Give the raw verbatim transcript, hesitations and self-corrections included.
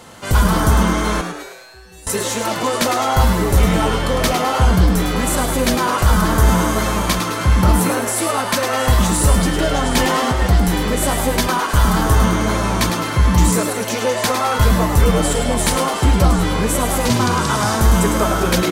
C'est sur la bonne, le collant, mais ça fait mal. Un flingue sur la tête, je suis sorti de la merde, mais ça fait mal. Tu sais ce que tu récoltes, je vais pas pleurer sur mon sort, putain, mais ça fait mal. C'est pas de